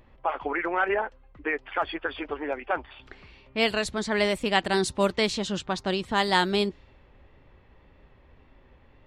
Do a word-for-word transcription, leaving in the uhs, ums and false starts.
para cubrir un área de casi trescientos mil habitantes. El responsable de Ciga Transporte, Xesús Pastoriza, lamenta